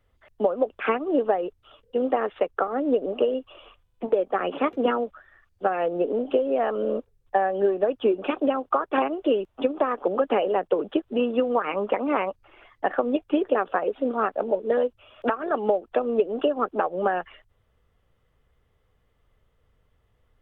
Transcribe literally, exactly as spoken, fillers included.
Mỗi một tháng như vậy, chúng ta sẽ có những cái đề tài khác nhau và những cái um, uh, người nói chuyện khác nhau. Có tháng thì chúng ta cũng có thể là tổ chức đi du ngoạn chẳng hạn, à, không nhất thiết là phải sinh hoạt ở một nơi. Đó là một trong những cái hoạt động mà